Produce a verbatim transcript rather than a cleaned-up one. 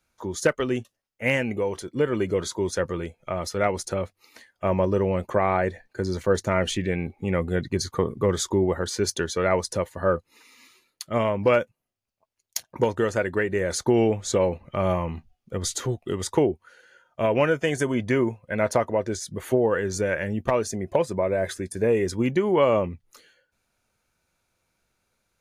school separately and go to literally go to school separately. Uh, so that was tough. Um, my little one cried because it's the first time she didn't, you know, get to go to school with her sister. So that was tough for her. Um, but both girls had a great day at school. So um, it was too, it was cool. Uh, one of the things that we do, and I talked about this before, is that, and you probably see me post about it actually today, is we do um,